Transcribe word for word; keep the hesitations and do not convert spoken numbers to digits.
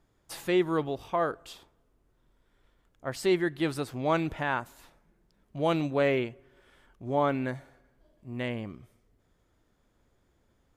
favorable heart. Our Savior gives us one path, one way, one name.